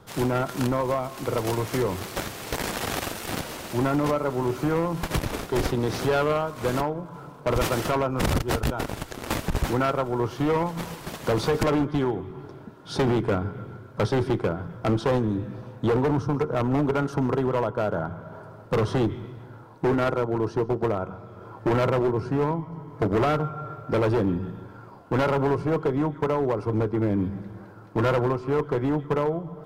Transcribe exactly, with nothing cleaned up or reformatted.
una nova revolució. Una nova revolució que s'iniciava de nou per defensar les nostres llibertats. Una revolució del segle vint-i-u, cívica, pacífica, amb seny i amb un gran somriure a la cara. Però sí, una revolució popular. Una revolució popular de la gent. Una revolució que diu prou al sotmetiment. Una revolució que diu prou